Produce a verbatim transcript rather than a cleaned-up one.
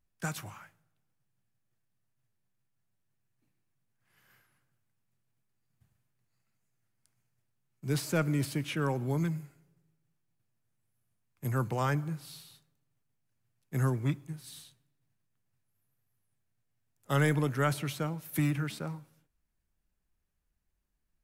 That's why. This seventy-six-year-old woman, in her blindness, in her weakness, unable to dress herself, feed herself,